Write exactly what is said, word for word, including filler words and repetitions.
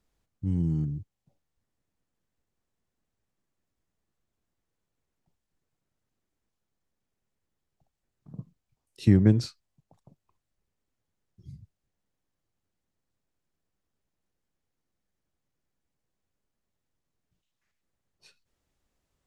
음, humans.